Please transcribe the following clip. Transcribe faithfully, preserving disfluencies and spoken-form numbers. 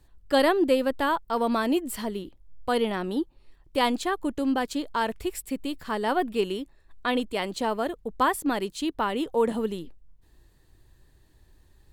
करम देवता अवमानित झाली, परिणामी, त्यांच्या कुटुंबाची आर्थिक स्थिती खालावत गेली आणि त्यांच्यावर उपासमारीची पाळी ओढवली.